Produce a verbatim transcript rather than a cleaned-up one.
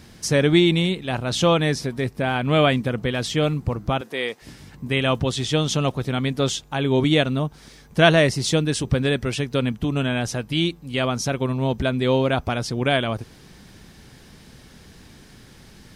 Servini, las razones de esta nueva interpelación por parte de la oposición son los cuestionamientos al gobierno tras la decisión de suspender el proyecto Neptuno en Arasatí y avanzar con un nuevo plan de obras para asegurar el abastecimiento.